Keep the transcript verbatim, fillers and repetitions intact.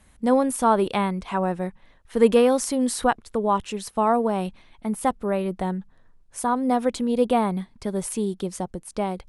No one saw the end, however, for the gale soon swept the watchers far away and separated them, some never to meet again till the sea gives up its dead.